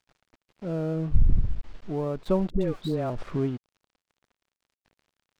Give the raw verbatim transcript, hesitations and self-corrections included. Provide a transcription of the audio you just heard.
呃，我中介是要 free。